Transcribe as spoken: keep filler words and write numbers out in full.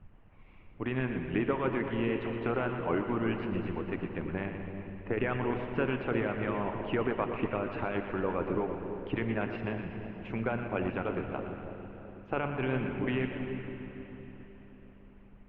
우리는 리더가 되기에 적절한 얼굴을 지니지 못했기 때문에 대량으로 숫자를 처리하며 기업의 바퀴가 잘 굴러가도록 기름이나 치는 중간 관리자가 됐다. 사람들은 우리의